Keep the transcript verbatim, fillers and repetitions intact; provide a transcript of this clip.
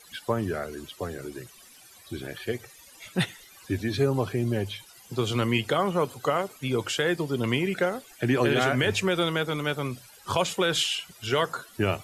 Die Spanjaarden, die Spanjaarden denken, ze zijn gek. Dit is helemaal geen match. Het was een Amerikaanse advocaat die ook zetelt in Amerika. En die al er is een match met een, met een, met een gasfleszak. Ja.